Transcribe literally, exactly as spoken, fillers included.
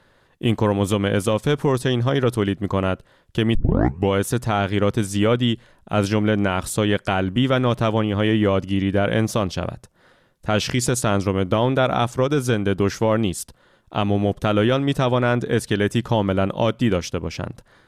این کروموزوم اضافه پروتئین‌هایی را تولید می‌کند که می‌تواند باعث تغییرات زیادی از جمله نقص‌های قلبی و ناتوانی‌های یادگیری در انسان شود. تشخیص سندرم داون در افراد زنده دشوار نیست، اما مبتلایان می‌توانند اسکلتی کاملاً عادی داشته باشند.